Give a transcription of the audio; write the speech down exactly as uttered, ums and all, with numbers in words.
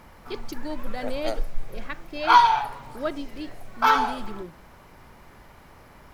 ƴetti goobu daneejo e hakkeeji waɗi ɗi mandeeji mum